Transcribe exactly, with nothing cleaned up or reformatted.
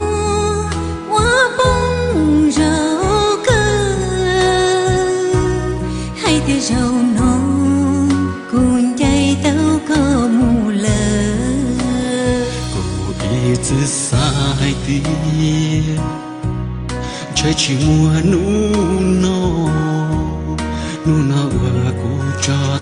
từ xa hai tia trái chỉ mùa nụ nọ nụ nọ ở cô cho